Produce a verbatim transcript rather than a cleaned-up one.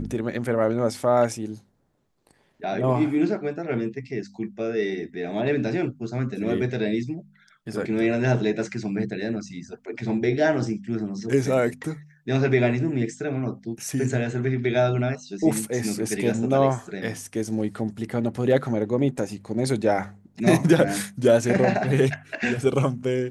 sentirme, enfermarme más fácil. Ya, y y No, uno se da cuenta realmente que es culpa de, de la mala alimentación, justamente, no del sí, vegetarianismo, porque uno ve exacto. grandes atletas que son vegetarianos y sorpre- que son veganos incluso, no se sorprende. Exacto. Digamos, el veganismo es muy extremo, ¿no? ¿Tú Sí. pensarías ser ve- vegano alguna vez? Yo sí, Uf, sí no es, creo que es llegue que hasta tal no, extremo. es que es muy complicado. No podría comer gomitas y con eso ya, No, ya, ya. ya se rompe, ya se rompe